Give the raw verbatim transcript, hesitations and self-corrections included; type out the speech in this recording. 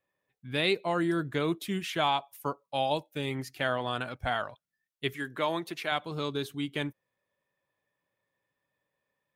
They are your go-to shop for all things Carolina apparel. If you're going to Chapel Hill this weekend,